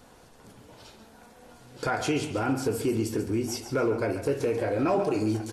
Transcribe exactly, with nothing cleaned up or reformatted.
ca acești bani să fie distribuiți la localitățile care n-au primit